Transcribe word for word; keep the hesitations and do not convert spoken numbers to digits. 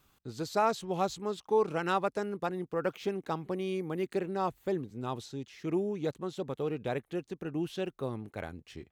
زٕساس وُہ ہَس منٛز کوٚر رناوتن پنٕنۍ پروڈکشن کمپنی منیکرنیکا فلمز ناوٕ سۭتۍ شروٗع، یَتھ منٛز سۄ بطور ڈایریکٹر تہٕ پروڈیوسر کٲم کران چھِ۔